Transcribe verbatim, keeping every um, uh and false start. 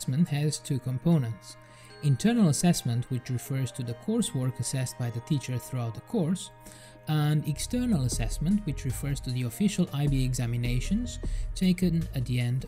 Assessment has two components. Internal assessment, which refers to the coursework assessed by the teacher throughout the course, and external assessment, which refers to the official I B examinations taken at the end